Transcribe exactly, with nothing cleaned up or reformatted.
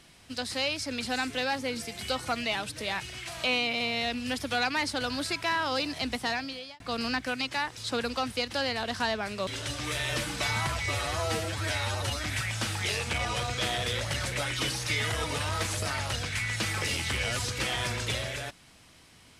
punto seis, emisora en pruebas del Instituto Juan de Austria. Eh, nuestro programa es Solo Música. Hoy empezará Mireia con una crónica sobre un concierto de La Oreja de Van Gogh.